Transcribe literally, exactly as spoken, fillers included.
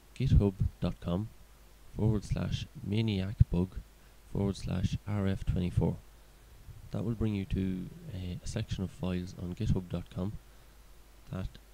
github.com forward slash maniacbug forward slash rf24. That will bring you to a, a section of files on github dot com that